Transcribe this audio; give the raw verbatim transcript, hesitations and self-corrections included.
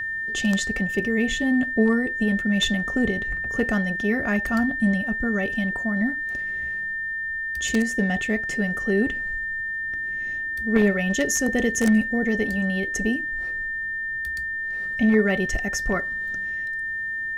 To change the configuration or the information included, click on the gear icon in the upper right-hand corner, choose the metric to include, rearrange it so that it's in the order that you need it to be, and you're ready to export.